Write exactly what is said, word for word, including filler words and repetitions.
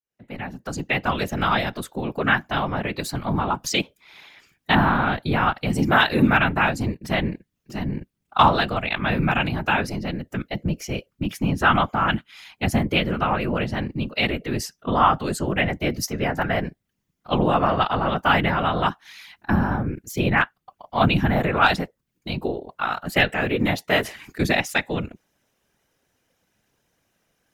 pidän tosi petollisena ajatuskulkuna, että oma yritys on oma lapsi. Ää, ja, ja siis mä ymmärrän täysin sen, sen allegorian, mä ymmärrän ihan täysin sen, että, että miksi, miksi niin sanotaan, ja sen tietyllä tavalla juuri sen niin kuin erityislaatuisuuden, ja tietysti vielä tälleen luovalla alalla, taidealalla, ää, siinä on ihan erilaiset niin kuin, ää, selkäydinnesteet kyseessä, kun